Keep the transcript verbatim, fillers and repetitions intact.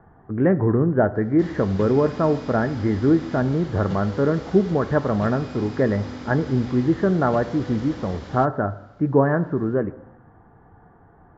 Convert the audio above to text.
सगळें घडून जातकीर शंबर वर्सां उपरांत जेजुइट्सांनी धर्मांतरण खूब मोठ्या प्रमाणांत सुरू केलें आनी इन्क्विजिशन नांवाची ही जी संस्था आसा ती गोंयांत सुरू जाली.